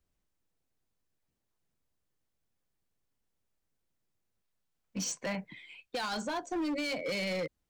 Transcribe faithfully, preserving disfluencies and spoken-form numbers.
İşte ya zaten hani